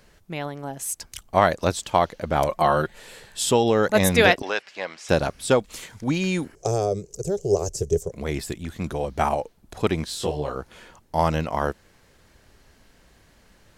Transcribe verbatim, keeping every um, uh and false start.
mailing list. All right, let's talk about our solar let's and lithium setup. So we um, there are lots of different ways that you can go about putting solar on an R V.